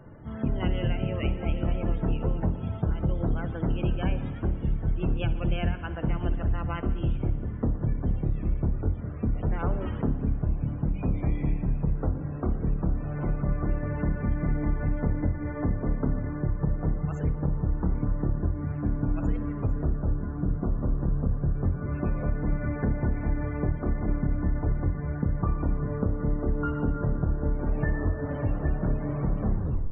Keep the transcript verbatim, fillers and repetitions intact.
Innalillahi wa inna ilaihi raji'un. Aduh, gatel gini guys. Di tiang bendera kantor camat Kertapati. Gak tahu.